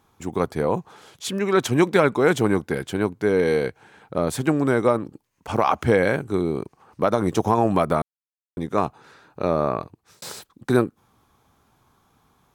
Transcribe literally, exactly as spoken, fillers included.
좋을 것 같아요. 십육 일날 저녁 때 할 거예요. 저녁 때. 저녁 때 어, 세종문화회관 바로 앞에 그 마당이 있죠. 광화문 마당. 그러니까 어, 그냥